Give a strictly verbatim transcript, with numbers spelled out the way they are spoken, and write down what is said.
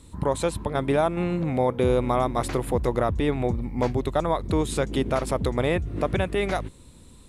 Proses pengambilan mode malam astrofotografi membutuhkan waktu sekitar satu menit, tapi nanti nggak